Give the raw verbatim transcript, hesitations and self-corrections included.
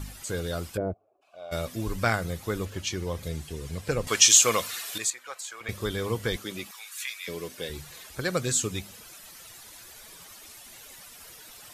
realtà uh, urbane, quello che ci ruota intorno. Però poi ci sono le situazioni, quelle europee, quindi i confini europei. Parliamo adesso di